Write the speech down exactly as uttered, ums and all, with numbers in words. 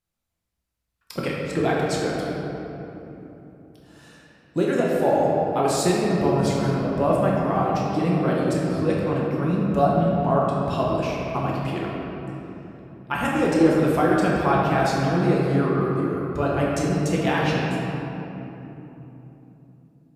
Okay, let's go back to the script. Later that fall, I was sitting in the bonus room above my garage getting ready to click on a green button marked Publish on my computer. I had the idea for the Fire Time podcast nearly a year earlier, but I didn't take action.